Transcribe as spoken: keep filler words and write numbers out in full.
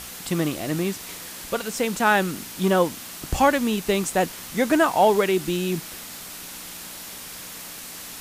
too many enemies. But at the same time, you know, part of me thinks that you're gonna already be